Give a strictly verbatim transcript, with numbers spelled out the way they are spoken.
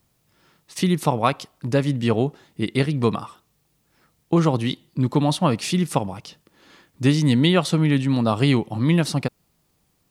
Philippe Forbrac, David Biro et Éric Baumard. Aujourd'hui, nous commençons avec Philippe Forbrac. Désigné meilleur sommelier du monde à Rio en mille neuf cent quatre-vingt-dix,